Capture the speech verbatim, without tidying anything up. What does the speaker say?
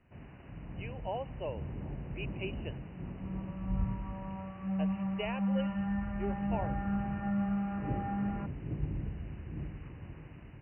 You also be patient. Establish your heart.